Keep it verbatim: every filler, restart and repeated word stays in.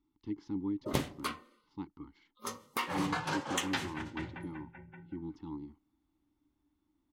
Take subway to Brooklyn, Flatbush. When you check the way to go, he will tell you.